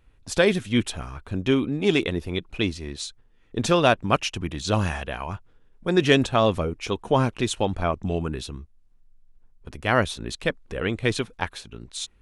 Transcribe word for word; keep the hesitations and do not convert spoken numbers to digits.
The state of Utah can do nearly anything it pleases, until that much-to-be-desired hour, when the Gentile vote shall quietly swamp out Mormonism. But the garrison is kept there in case of accidents,